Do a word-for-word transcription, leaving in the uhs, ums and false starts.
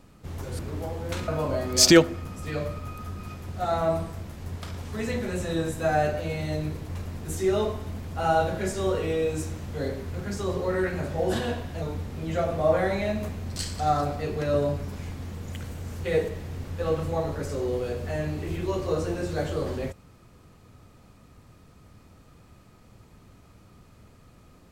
Steal. Steal. Um, reason for this is that in the steel, uh, the crystal is very, the crystal is ordered and has holes in it, and when you drop the ball bearing in, um, it will it it'll deform the crystal a little bit. And if you look closely, this is actually a little mix.